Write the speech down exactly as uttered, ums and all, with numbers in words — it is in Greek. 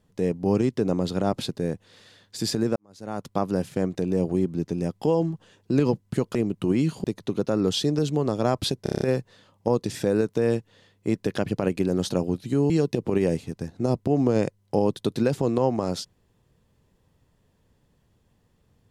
Μπορείτε να μας γράψετε στη σελίδα μας rat pavla f m τελεία weebly τελεία com, λίγο πιο κρίμη του ήχου και τον κατάλληλο σύνδεσμο, να γράψετε ό,τι θέλετε, είτε κάποια παραγγελία ενός τραγουδιού ή ό,τι απορία έχετε. Να πούμε ότι το τηλέφωνο μας